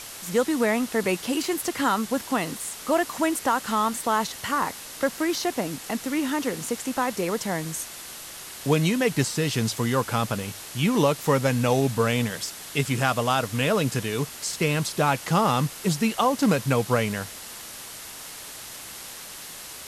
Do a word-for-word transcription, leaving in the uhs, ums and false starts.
you'll be wearing for vacations to come with Quince. Go to quince.com slash pack for free shipping and three sixty-five day returns. When you make decisions for your company, you look for the no-brainers. If you have a lot of mailing to do, Stamps dot com is the ultimate no-brainer.